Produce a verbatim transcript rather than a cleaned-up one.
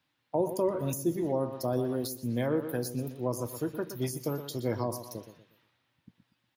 Author and Civil War diarist Mary Chesnut was a frequent visitor to the hospital.